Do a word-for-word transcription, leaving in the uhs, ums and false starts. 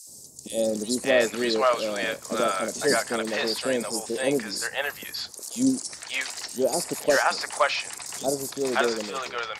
And the reason, yeah, the reason why I was really, uh, uh, I got kind of pissed, I got kind of pissed during the whole thing, because they're interviews. You, you, you're asked a question. You're asked a question. How does it feel to, How go, does it to, feel to go to the